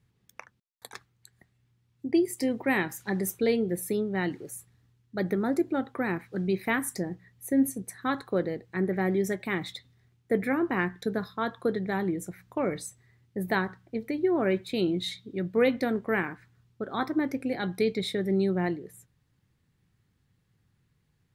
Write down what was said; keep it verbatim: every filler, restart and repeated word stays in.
These two graphs are displaying the same values, but the multiplot graph would be faster since it's hard-coded and the values are cached. The drawback to the hard-coded values, of course, is that if the U R I changed, your breakdown graph would automatically update to show the new values.